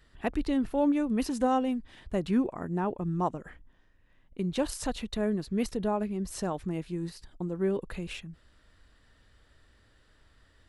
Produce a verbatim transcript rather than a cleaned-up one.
Happy to inform you, Missus Darling, that you are now a mother. In just such a tone as Mister Darling himself may have used on the real occasion.